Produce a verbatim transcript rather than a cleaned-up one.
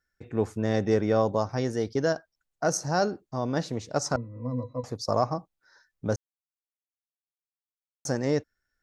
له في نادي رياضة حاجة زي كده أسهل. هو ماشي مش أسهل بالمعنى الحرفي بصراحة، بس مثلا إيه